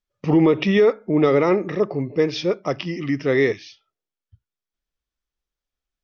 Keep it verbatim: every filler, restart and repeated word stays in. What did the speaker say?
prometia una gran recompensa a qui li tragués.